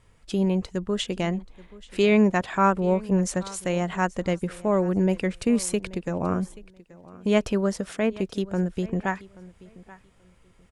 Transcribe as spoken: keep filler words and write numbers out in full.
Jean into the bush again, fearing that hard walking such as they had had the day before would make her too sick to go on. Yet he was afraid to keep on the beaten track.